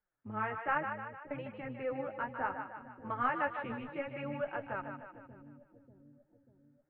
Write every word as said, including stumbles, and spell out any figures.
म्हाळसाच खणीचें देवूळ आसा, महालक्ष्मीचें देवूळ आसा.